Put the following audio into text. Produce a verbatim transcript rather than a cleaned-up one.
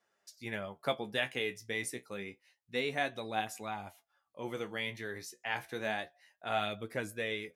you know, couple decades, basically, they had the last laugh over the Rangers after that, uh, because they